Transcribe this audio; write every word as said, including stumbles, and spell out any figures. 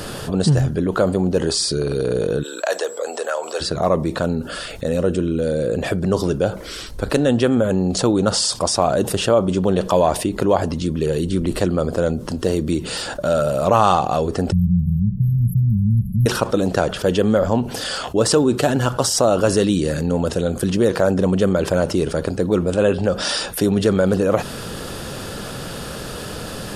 ونستهبل. وكان في مدرس الأدب عندنا ومدرس العربي كان يعني رجل نحب نغضبه، فكنا نجمع نسوي نص قصائد، فالشباب يجيبون لي قوافي، كل واحد يجيب لي يجيب لي كلمة مثلا تنتهي براء أو تنتهي الخط الإنتاج، فأجمعهم وأسوي كأنها قصة غزلية. إنه مثلا في الجبيل كان عندنا مجمع الفناتير، فكنت أقول مثلا إنه في مجمع مثل رحت